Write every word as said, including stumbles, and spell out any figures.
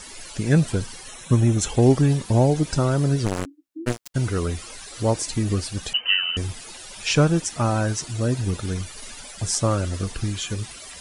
The infant, whom he was holding all the time in his arms tenderly, whilst he was vituperating, shut its eyes languidly, a sign of appreciation.